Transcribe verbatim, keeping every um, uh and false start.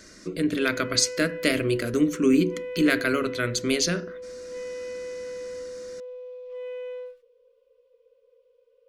entre la capacitat tèrmica d'un fluid i la calor transmesa